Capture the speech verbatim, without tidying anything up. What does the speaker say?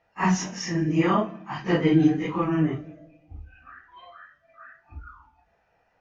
Ascendió hasta teniente coronel.